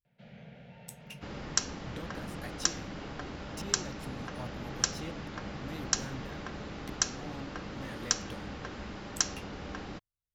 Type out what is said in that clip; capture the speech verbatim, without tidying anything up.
Dorcas aceng tye lacungo i ot mogo cik me Uganda i kom me aleptop.